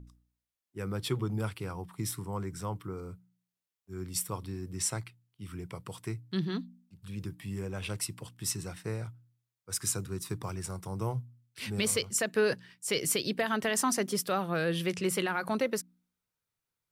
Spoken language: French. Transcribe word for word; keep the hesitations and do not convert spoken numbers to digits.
Il y a Mathieu Bodmer qui a repris souvent l'exemple de l'histoire de, des sacs qu'il ne voulait pas porter. Mmh. Lui, depuis l'Ajax, il ne porte plus ses affaires parce que ça doit être fait par les intendants. Mais, Mais c'est, euh... ça peut, c'est, c'est hyper intéressant cette histoire. Je vais te laisser la raconter parce que